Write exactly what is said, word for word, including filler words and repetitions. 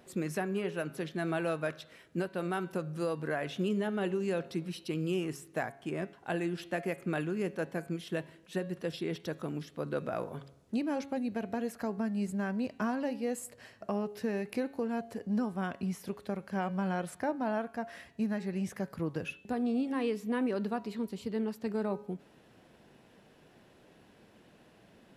zamierzam coś namalować, no to mam to w wyobraźni. Namaluję, oczywiście nie jest takie, ale już tak jak maluję, to tak myślę, żeby to się jeszcze komuś podobało. Nie ma już pani Barbary Skaubani z nami, ale jest od kilku lat nowa instruktorka malarska, malarka Nina Zielińska-Krudysz. Pani Nina jest z nami od dwa tysiące siedemnastego roku.